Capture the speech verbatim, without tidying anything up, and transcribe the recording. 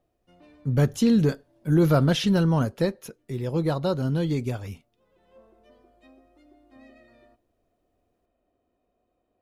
Bathilde leva machinalement la tête et les regarda d'un œil égaré.